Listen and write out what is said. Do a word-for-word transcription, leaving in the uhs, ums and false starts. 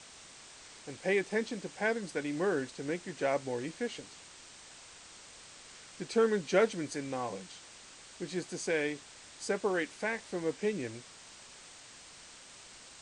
and pay attention to patterns that emerge to make your job more efficient. Determine judgments in knowledge, which is to say, separate fact from opinion